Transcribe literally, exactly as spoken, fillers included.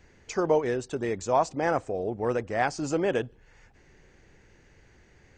turbo is to the exhaust manifold where the gas is emitted.